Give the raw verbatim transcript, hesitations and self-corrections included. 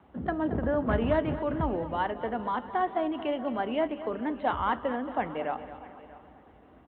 ತಮ್ಮಲ್ತದ ಮರ್ಯಾದೆ ಕೊರ್ನವು ಭಾರತದ ಮಾತಾ ಸೈನಿಕರಿಗೆ ಮರ್ಯಾದೆ ಕೊರ್ನಂಚ ಆತನನ್ನು ಪಂಡಿರ